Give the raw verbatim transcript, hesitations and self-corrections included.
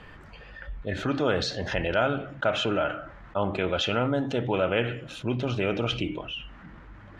El fruto es, en general, capsular, aunque ocasionalmente puede haber frutos de otros tipos.